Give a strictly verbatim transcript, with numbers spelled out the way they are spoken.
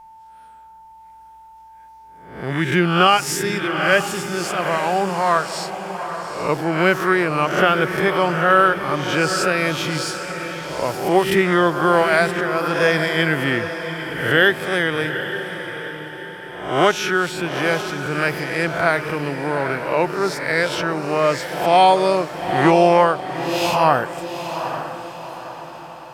When we do not see the wretchedness of our own hearts, Oprah Winfrey, and I'm trying to pick on her, I'm just saying she's a fourteen-year-old girl asked her the other day in an interview, very clearly, what's your suggestion to make an impact on the world? And Oprah's answer was, follow your heart.